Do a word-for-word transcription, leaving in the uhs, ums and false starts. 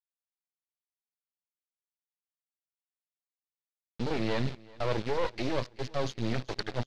Muy bien. A ver, yo he ido a Estados Unidos porque tengo